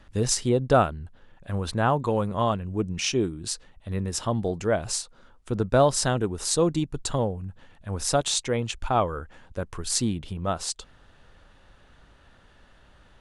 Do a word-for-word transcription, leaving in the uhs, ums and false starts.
This he had done, and was now going on in wooden shoes and in his humble dress, for the bell sounded with so deep a tone and with such strange power that proceed he must.